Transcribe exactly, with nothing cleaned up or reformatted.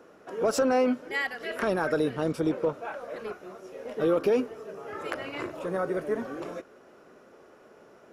What's your name? Natalie. Hi Natalie, I'm Filippo. Filippo. Are you okay? Sì, dai. Ci andiamo a divertire?